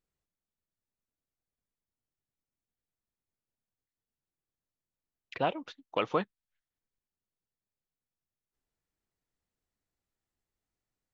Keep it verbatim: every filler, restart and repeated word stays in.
Claro, sí. ¿Cuál fue?